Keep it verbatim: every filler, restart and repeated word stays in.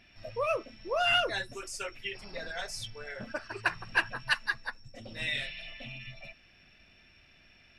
Woo! Woo! You guys look so cute together, I swear. Man.